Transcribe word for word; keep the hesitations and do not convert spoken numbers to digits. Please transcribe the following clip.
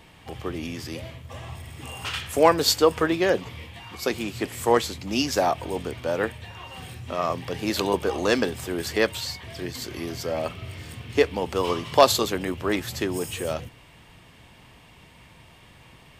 pretty easy. Form is still pretty good. Looks like he could force his knees out a little bit better, um, but he's a little bit limited through his hips, through his, his uh, hip mobility. Plus, those are new briefs too, which uh,